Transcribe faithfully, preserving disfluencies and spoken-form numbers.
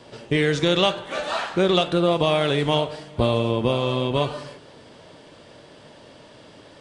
Here's good luck. Good luck, good luck to the barley mow. Bo, bo, bo.